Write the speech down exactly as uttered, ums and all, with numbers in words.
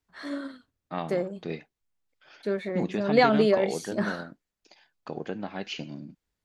啊，对，对。就是这种量因为我觉得他们这边力而行。狗真的狗真的还挺